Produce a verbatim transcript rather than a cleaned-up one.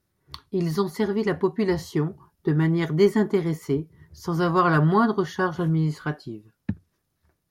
Ils ont servi la population de manière désintéressée, sans avoir la moindre charge administrative.